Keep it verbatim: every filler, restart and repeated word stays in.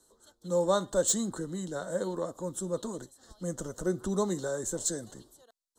novantacinquemila euro a consumatori, mentre trentunomila a esercenti.